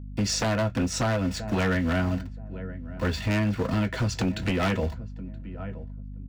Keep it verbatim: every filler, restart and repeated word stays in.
He sat up in silence, glaring round, for his hands were unaccustomed to be idle.